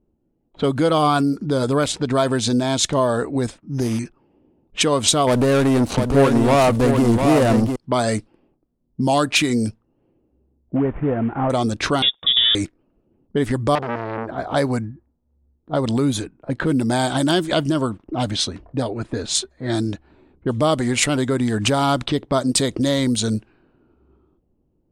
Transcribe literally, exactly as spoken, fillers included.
So good on the, the rest of the drivers in NASCAR with the show of solidarity and support and love they gave him by marching with him out on the track. But if you're Bubba, I, I would, I would lose it. I couldn't imagine. And I've, I've never obviously dealt with this. And if you're Bubba, you're just trying to go to your job, kick butt, and take names, and